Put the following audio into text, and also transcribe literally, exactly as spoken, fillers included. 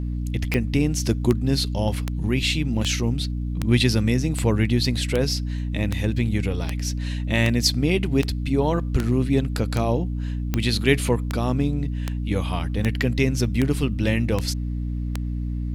It contains the goodness of reishi mushrooms, which is amazing for reducing stress and helping you relax. And it's made with pure Peruvian cacao, which is great for calming your heart. And it contains a beautiful blend of